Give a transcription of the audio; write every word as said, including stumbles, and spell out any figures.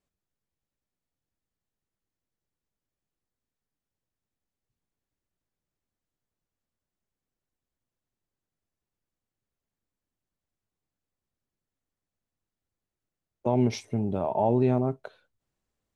Dam üstünde al yanak.